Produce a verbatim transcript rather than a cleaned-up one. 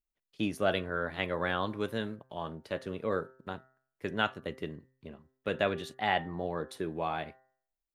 he's letting her hang around with him on Tatooine or not 'cause not that they didn't, you know, but that would just add more to why